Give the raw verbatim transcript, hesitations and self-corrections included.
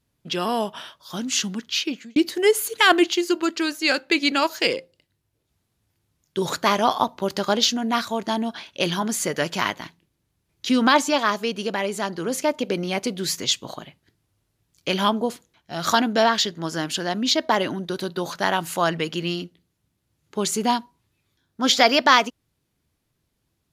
جا خانم شما چجوری تونستین همه چیزو با جزئیات بگین آخه؟ دخترها آب پرتقالشون رو نخوردن و الهامو صدا کردن. کیومرث یه قهوه دیگه برای زن درست کرد که به نیت دوستش بخوره. الهام گفت خانم ببخشید مزاحم شدم، میشه برای اون دوتا دخترم فال بگیرین؟ پرسیدم مشتری بعدی